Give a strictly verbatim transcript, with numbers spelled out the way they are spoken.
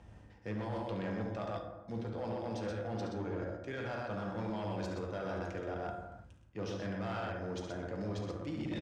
Ei mahdottomia, mutta, mutta on, on se, on se hurja. Tyrrell Hatton on maailmanlistalla tällä hetkellä, jos en väärin muista, enkä muista